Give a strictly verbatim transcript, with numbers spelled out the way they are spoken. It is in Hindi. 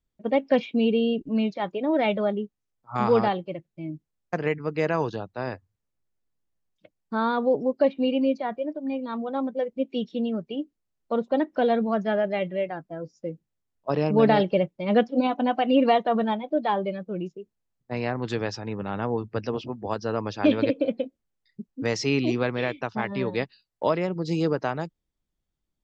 पता है कश्मीरी मिर्च आती है ना, वो रेड वाली, हाँ वो हाँ। डाल के रखते हैं। रेड वगैरह हो जाता है। हाँ, वो वो कश्मीरी मिर्च आती है ना, तुमने एक नाम, वो ना मतलब इतनी तीखी नहीं होती, और उसका ना कलर बहुत ज्यादा रेड रेड आता है उससे। और यार वो मैंने, डाल के रखते हैं, अगर तुम्हें अपना पनीर वैसा बनाना है तो डाल देना थोड़ी सी। नहीं यार मुझे वैसा नहीं बनाना, वो मतलब उसमें बहुत ज्यादा मसाले वगैरह, वैसे ही लीवर मेरा इतना फैटी हो गया हाँ। है। और यार मुझे ये बताना,